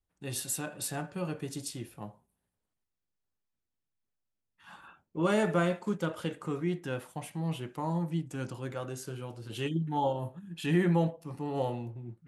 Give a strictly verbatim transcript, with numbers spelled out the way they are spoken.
Et ça, ça- c'est un peu répétitif, hein. Ouais, bah écoute, après le Covid, euh, franchement, j'ai pas envie de, de regarder ce genre de... J'ai eu mon, j'ai eu mon, mon-